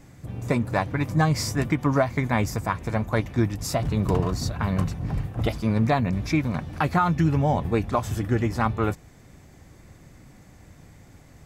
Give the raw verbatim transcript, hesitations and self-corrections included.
think that, but it's nice that people recognise the fact that I'm quite good at setting goals and getting them done and achieving them. I can't do them all. Weight loss is a good example of